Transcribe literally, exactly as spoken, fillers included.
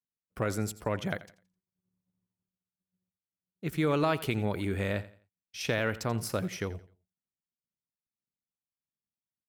Presence Project. If you are liking what you hear, share it on social.